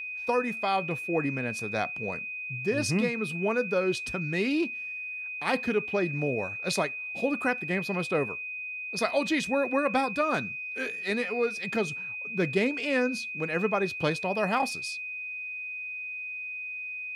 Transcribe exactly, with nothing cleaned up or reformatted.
thirty-five to forty minutes at that point. This mm-hmm. game is one of those, to me, I could have played more. It's like, holy crap, the game's almost over. It's like, oh, geez, we're, we're about done. And it was because the game ends when everybody's placed all their houses.